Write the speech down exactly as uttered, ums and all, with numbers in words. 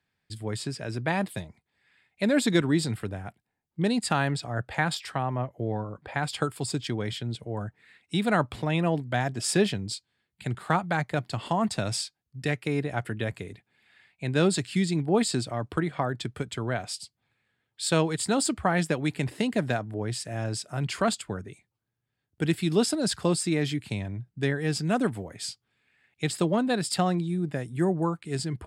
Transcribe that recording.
voices as a bad thing. And there's a good reason for that. Many times our past trauma or past hurtful situations or even our plain old bad decisions can crop back up to haunt us decade after decade. And those accusing voices are pretty hard to put to rest. So it's no surprise that we can think of that voice as untrustworthy. But if you listen as closely as you can, there is another voice. It's the one that is telling you that your work is important.